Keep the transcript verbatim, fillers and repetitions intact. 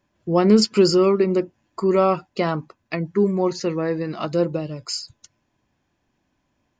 One is preserved in the Curragh camp and two more survive in other barracks.